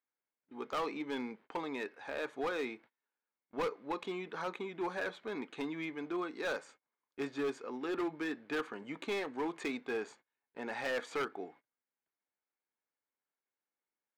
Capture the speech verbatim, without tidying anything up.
without even pulling it halfway, what what can you? How can you do a half spin? Can you even do it? Yes. It's just a little bit different. You can't rotate this in a half circle.